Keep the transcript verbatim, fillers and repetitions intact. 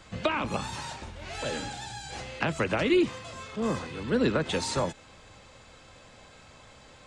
Baba! Wait a minute. Aphrodite? Oh, you really let yourself...